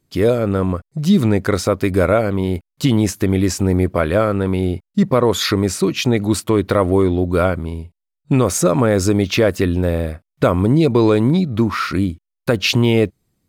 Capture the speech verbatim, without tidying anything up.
океаном, дивной красоты горами, тенистыми лесными полянами и поросшими сочной густой травой лугами. Но самое замечательное, там не было ни души, точнее,